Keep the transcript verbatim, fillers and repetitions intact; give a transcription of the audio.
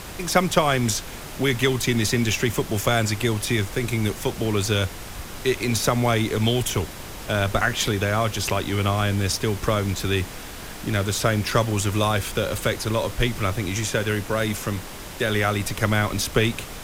I think sometimes we're guilty in this industry, football fans are guilty of thinking that footballers are in some way immortal, uh, but actually they are just like you and I, and they're still prone to the, you know, the same troubles of life that affect a lot of people. And I think, as you said, very brave from Dele Alli to come out and speak.